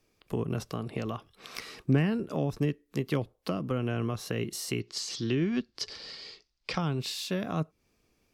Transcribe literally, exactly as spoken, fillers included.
på nästan hela. Men avsnitt nittioåtta börjar närma sig sitt slut. Kanske att